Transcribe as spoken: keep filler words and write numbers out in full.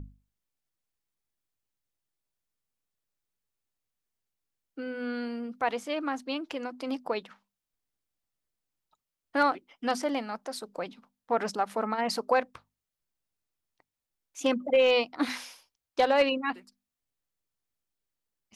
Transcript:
Mm, parece más bien que no tiene cuello. No, no se le nota su cuello por la forma de su cuerpo. Siempre, ya lo adivinas.